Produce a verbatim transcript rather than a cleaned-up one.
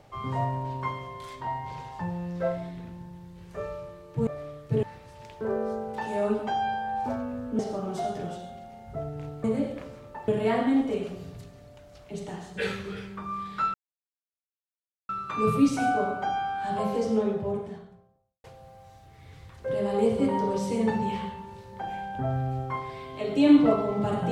Que hoy no es por nosotros. Pero realmente estás. Lo físico a veces no importa. Prevalece tu esencia. El tiempo compartido.